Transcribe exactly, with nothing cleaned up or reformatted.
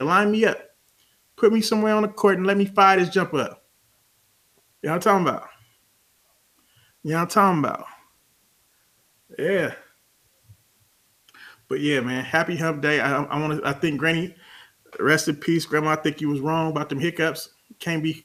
Line me up. Put me somewhere on the court and let me fire this jumper up. You know what I'm talking about? You know what I'm talking about? Yeah. But yeah, man, happy hump day. I, I want to. I think Granny, rest in peace, Grandma. I think you was wrong about them hiccups. Can't be